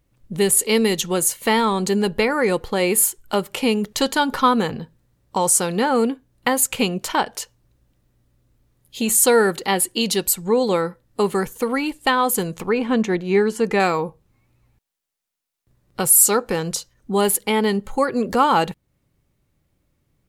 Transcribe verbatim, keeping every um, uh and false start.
This image was found in the burial place of King Tutankhamun, also known as King Tut. He served as Egypt's ruler over three thousand three hundred years ago. A serpent was an important god.